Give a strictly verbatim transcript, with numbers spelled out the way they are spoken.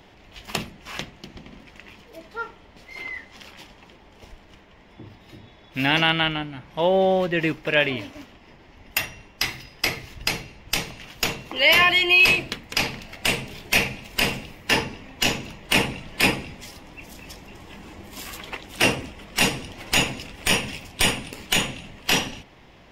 ना ना ना ना ना ओ जेडी ऊपर वाली है ले आ रही नहीं